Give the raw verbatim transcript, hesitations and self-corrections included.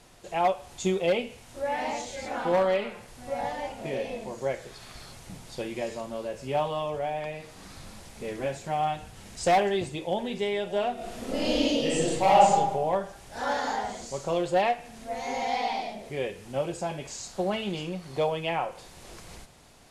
Out two A? Restaurant. four A? Breakfast. Good, for breakfast. So you guys all know that's yellow, right? Okay, restaurant. Saturday is the only day of the week. This is possible for us. What color is that? Red. Good. Notice I'm explaining going out.